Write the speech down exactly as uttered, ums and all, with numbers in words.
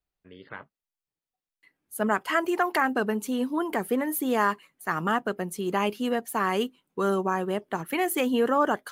นี้ครับสำหรับท่านที่ต้องการเปิดบัญชีหุ้นกับ Financier สามารถเปิดบัญชีได้ที่เว็บไซต์ ดับเบิลยู ดับเบิลยู ดับเบิลยู ดอท ฟินแลนเซียฮีโร่ ดอท